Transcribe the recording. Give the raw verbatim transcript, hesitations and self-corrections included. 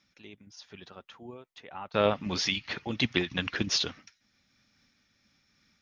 Lebens für Literatur, Theater, Musik und die bildenden Künste.